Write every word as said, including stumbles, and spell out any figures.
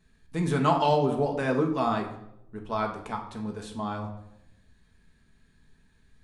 "Things are not always what they look like," replied the captain with a smile.